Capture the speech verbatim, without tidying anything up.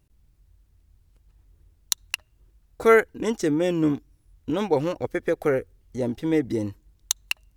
Kor ne nkyɛmu enum, no bɔ ho ɔpepa kor yɛ mpem ebien.